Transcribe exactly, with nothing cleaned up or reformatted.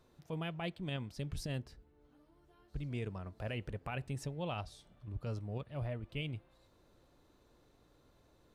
foi mais bike mesmo, cem por cento. Primeiro, mano, pera aí, prepara que tem que ser um golaço. Lucas Moura, é o Harry Kane?